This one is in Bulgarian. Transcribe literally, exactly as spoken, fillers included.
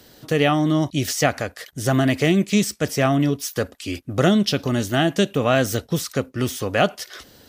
материално и всякак. За манекенки специални отстъпки. Брънч, ако не знаете, това е закуска плюс обяд.